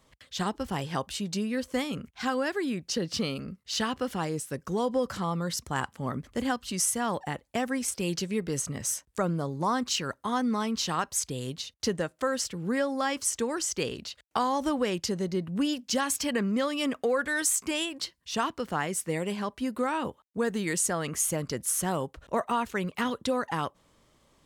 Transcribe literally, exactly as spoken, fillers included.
Shopify helps you do your thing, however you cha-ching. Shopify is the global commerce platform that helps you sell at every stage of your business. From the launch your online shop stage to the first real-life store stage, all the way to the did we just hit a million orders stage. Shopify's there to help you grow. Whether you're selling scented soap or offering outdoor out